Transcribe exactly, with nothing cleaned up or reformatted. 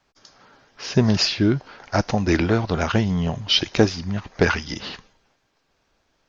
Ces messieurs attendaient l'heure de la réunion chez Casimir Perier.